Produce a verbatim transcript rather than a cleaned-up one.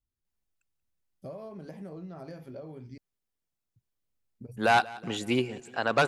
اه، من اللي احنا قلنا عليها في الاول دي. بس لا لا، مش دي، انا